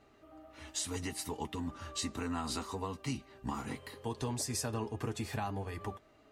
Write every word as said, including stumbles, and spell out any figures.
Svedectvo o tom si pre nás zachoval ty, Marek. Potom si sadol oproti chrámovej pokladni.